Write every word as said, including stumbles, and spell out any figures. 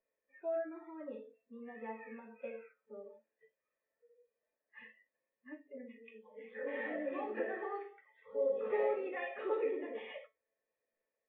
ホールの方にみんなで集まってとなんていうんですか、氷だ氷だ